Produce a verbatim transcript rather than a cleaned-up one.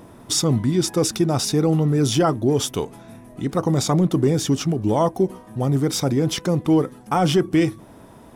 Sambistas que nasceram no mês de agosto. E para começar muito bem esse último bloco, um aniversariante cantor, A G P.